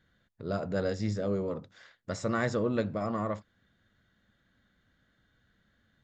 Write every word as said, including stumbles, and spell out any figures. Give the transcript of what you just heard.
لا ده لذيذ قوي برضه. بس انا عايز اقول لك بقى، انا اعرف